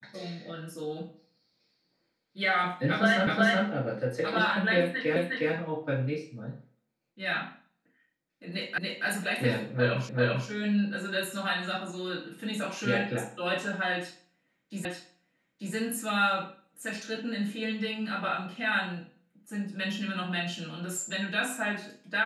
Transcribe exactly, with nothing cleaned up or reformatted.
und so. Ja, aber Interessant, interessant, aber tatsächlich aber können wir gleichzeitig ger gleichzeitig gerne auch beim nächsten Mal. Ja. Ne, ne, also gleichzeitig Ja, halt auch weil halt auch weil schön also, das ist noch eine Sache so, finde ich's auch Ja, schön, klar. dass Leute halt die sind die sind zwar zerstritten in vielen Dingen, aber am Kern sind Menschen immer noch Menschen. Und das wenn du das halt da